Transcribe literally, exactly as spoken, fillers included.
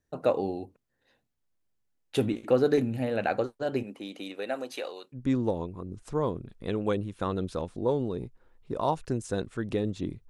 Ờ, Cậu chuẩn bị có gia đình hay là đã có gia đình thì thì với năm mươi triệu. Belong on the throne, and when he found himself lonely, he often sent for Genji